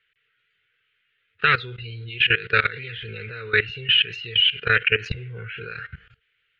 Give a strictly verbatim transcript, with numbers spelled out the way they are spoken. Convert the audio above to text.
大族坪遗址的历史年代为新石器时代至青铜时代。